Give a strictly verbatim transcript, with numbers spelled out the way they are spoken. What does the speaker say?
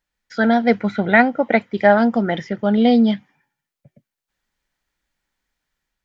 Zonas de Pozo Blanco practicaban comercio con leña.